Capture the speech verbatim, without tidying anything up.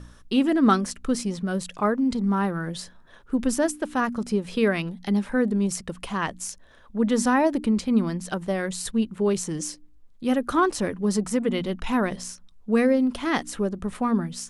Even amongst Pussy's most ardent admirers, who possess the faculty of hearing and have heard the music of cats, would desire the continuance of their sweet voices. Yet a concert was exhibited at Paris, wherein cats were the performers.